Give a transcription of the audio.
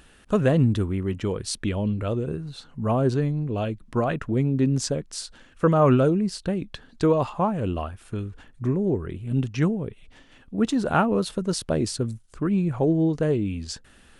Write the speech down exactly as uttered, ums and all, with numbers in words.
For then do we rejoice beyond others, rising like bright-winged insects from our lowly state to a higher life of glory and joy, which is ours for the space of three whole days.